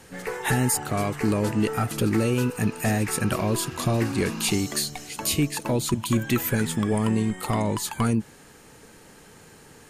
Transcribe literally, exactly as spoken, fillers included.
Hands cough loudly after laying an egg and also call their chicks. Chicks also give defense warning calls when